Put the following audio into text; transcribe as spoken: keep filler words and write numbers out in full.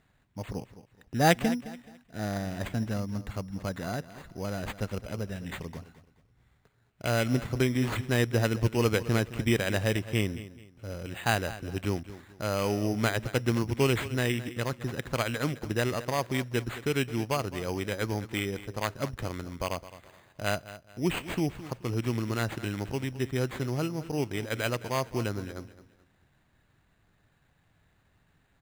مفروض. لكن آه عشان ده منتخب مفاجآت ولا استغرب ابدا ان يسرقون. آه المنتخب الانجليزي شفناه يبدا هذه البطوله باعتماد كبير على هاري كين آه الحاله في الهجوم، آه ومع تقدم البطوله شفناه يركز اكثر على العمق بدل الاطراف ويبدا بستورج وفاردي او يلعبهم في فترات ابكر من المباراه. آه وش تشوف خط الهجوم المناسب اللي المفروض يبدا فيه هودسون، وهل المفروض يلعب على الاطراف ولا من العمق؟